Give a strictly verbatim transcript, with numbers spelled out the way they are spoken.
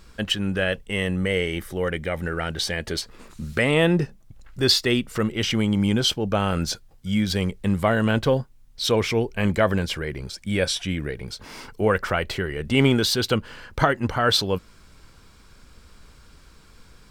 mentioned that in May, Florida Governor Ron DeSantis banned the state from issuing municipal bonds using environmental, social, and governance ratings, E S G ratings, or criteria, deeming the system part and parcel of